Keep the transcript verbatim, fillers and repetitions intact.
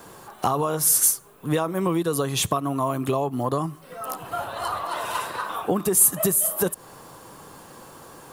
Aber es, wir haben immer wieder solche Spannungen auch im Glauben, oder? Und das, das, das